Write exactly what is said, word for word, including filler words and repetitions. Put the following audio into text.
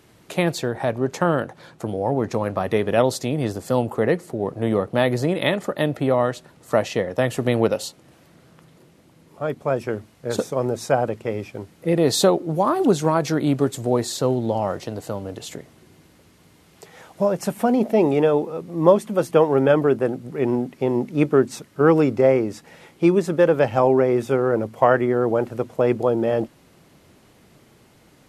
Cancer had returned. For more, we're joined by David Edelstein. He's the film critic for New York Magazine and for N P R's Fresh Air. Thanks for being with us. My pleasure. It's so, on this sad occasion. It is. So why was Roger Ebert's voice so large in the film industry? Well, it's a funny thing. You know, most of us don't remember that in, in Ebert's early days, he was a bit of a hellraiser and a partier, went to the Playboy Mansion.